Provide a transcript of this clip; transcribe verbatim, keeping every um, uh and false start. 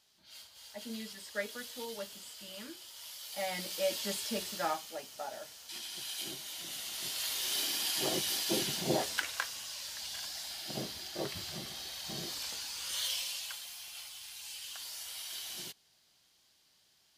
I can use the scraper tool with the steam, and it just takes it off like butter.